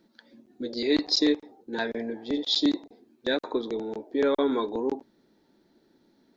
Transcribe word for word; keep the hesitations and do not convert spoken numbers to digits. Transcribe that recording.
Mu gihe cye nta bintu byinshi byakozwe mu mupira w'amaguru